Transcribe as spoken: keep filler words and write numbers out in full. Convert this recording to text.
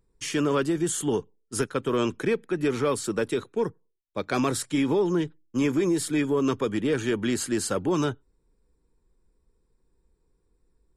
на воде весло, за которое он крепко держался до тех пор, пока морские волны не вынесли его на побережье близ Лиссабона